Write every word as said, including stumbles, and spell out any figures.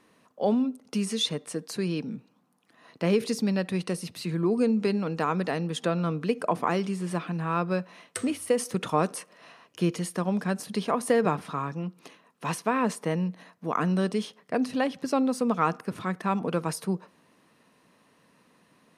um diese Schätze zu heben. Da hilft es mir natürlich, dass ich Psychologin bin und damit einen besonderen Blick auf all diese Sachen habe. Nichtsdestotrotz geht es darum, kannst du dich auch selber fragen, was war es denn, wo andere dich ganz vielleicht besonders um Rat gefragt haben oder was du